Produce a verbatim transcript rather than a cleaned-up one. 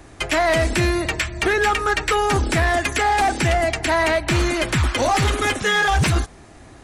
film तू कैसे देखेगी और मैं तेरा